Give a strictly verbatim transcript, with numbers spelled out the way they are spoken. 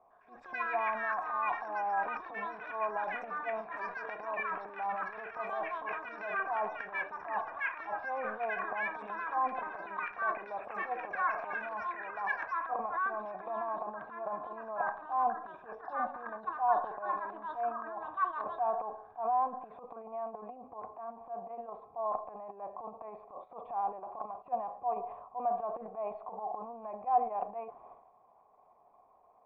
Siciliano ha ricevuto la dirigenza dei giocatori della direttoria sportiva di calcio della città accese durante l'incontro che ha iniziato il progetto che ha fatto rinascere la formazione granata Monsignor Antonino Rassanti. Si è complimentato per l'impegno portato avanti, sottolineando l'importanza dello sport nel contesto sociale. La formazione ha poi omaggiato il vescovo con un gagliardesco